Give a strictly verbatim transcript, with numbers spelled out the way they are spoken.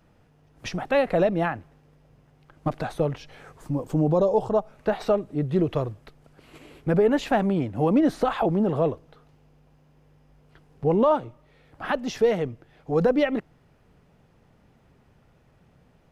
مش محتاجه كلام يعني، ما بتحصلش. في مباراه اخرى تحصل يديله طرد. ما بقيناش فاهمين هو مين الصح ومين الغلط، والله محدش فاهم. هو ده بيعمل